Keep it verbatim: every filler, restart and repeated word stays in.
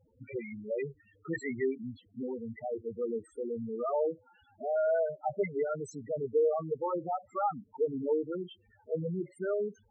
occasionally. Chrissy Hughton's more than capable of filling the role. Uh, I think the onus is going to be on the boys up front, Quinn and Aldridge, in the midfield.